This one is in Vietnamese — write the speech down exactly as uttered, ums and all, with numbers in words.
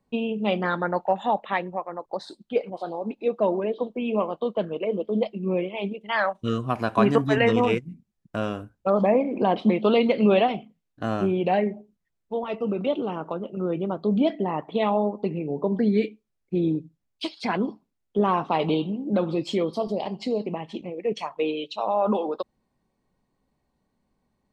Khi ngày nào mà nó có họp hành hoặc là nó có sự kiện hoặc là nó bị yêu cầu lên công ty hoặc là tôi cần phải lên để tôi nhận người hay như thế nào Ừ, hoặc là có thì tôi nhân mới viên lên mới thôi. đến. Ờ. Ờ đấy là để tôi lên nhận người đây. Ờ. Thì đây, hôm nay tôi mới biết là có nhận người, nhưng mà tôi biết là theo tình hình của công ty ấy thì chắc chắn là phải đến đầu giờ chiều sau giờ ăn trưa thì bà chị này mới được trả về cho đội của tôi.